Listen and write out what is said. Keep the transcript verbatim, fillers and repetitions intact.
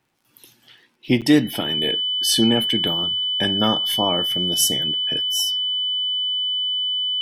He did find it, soon after dawn, and not far from the sand-pits.